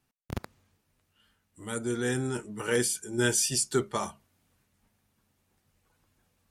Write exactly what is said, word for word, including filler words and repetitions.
Madeleine Brès n'insiste pas.